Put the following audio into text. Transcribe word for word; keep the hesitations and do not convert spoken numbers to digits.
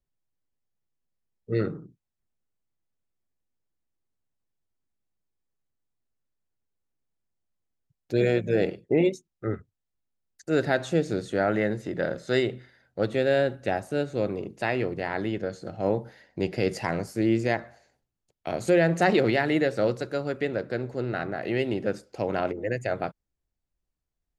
嗯对对对，因为嗯。是，他确实需要练习的，所以我觉得，假设说你再有压力的时候，你可以尝试一下。呃，虽然在有压力的时候，这个会变得更困难了，因为你的头脑里面的想法。